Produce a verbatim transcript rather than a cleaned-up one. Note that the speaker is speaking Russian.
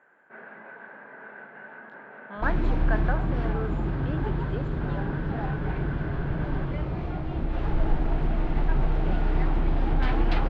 Мальчик катался на велосипеде, где снег.